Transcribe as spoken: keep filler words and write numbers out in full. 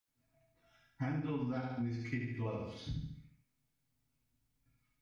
Handle that with kid gloves.